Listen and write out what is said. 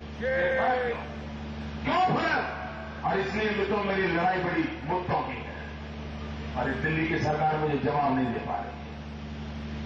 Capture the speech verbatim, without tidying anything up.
क्यों फर्क? और इसलिए ये तो मेरी लड़ाई बड़ी मुद्दों की है और इस दिल्ली की सरकार मुझे जवाब नहीं दे पा रही।